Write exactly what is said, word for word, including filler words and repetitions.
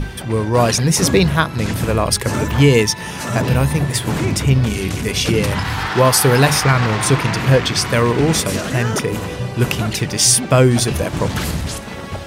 will rise, and this has been happening for the last couple of years, uh, but I think this will continue this year. Whilst there are less landlords looking to purchase, there are also plenty looking to dispose of their property.